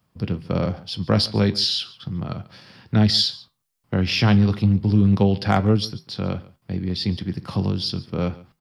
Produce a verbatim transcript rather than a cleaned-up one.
a bit of uh, some breastplates, some uh, nice, very shiny-looking blue and gold tabards that uh, maybe seem to be the colors of uh,